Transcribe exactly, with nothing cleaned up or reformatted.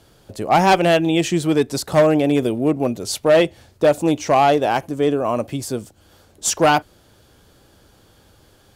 I haven't had any issues with it discoloring any of the wood when it's spray. Definitely try the activator on a piece of scrap